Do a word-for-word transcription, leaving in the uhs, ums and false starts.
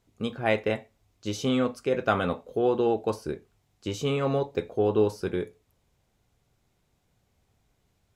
に変えて、自信をつけるための行動を起こす、自信を持って行動する。